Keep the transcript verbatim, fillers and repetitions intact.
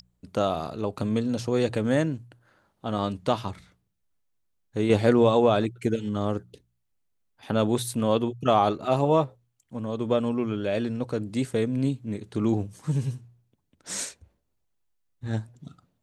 انت لو كملنا شوية كمان انا هنتحر. هي حلوة قوي عليك كده النهاردة. احنا بص نقعدوا بكرة على القهوة، ونقعدوا بقى نقولوا للعيال النكت دي، فاهمني، نقتلوهم.